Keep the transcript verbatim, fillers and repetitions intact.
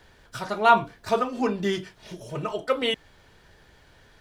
เขาทั้งล่ำเขาทั้งหุ่นดีขนหน้าอกก็มี